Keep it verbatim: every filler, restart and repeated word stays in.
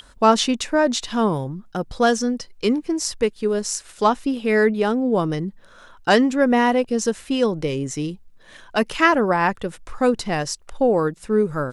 While she trudged home, a pleasant, inconspicuous, fluffy-haired young woman, undramatic as a field daisy, a cataract of protest poured through her.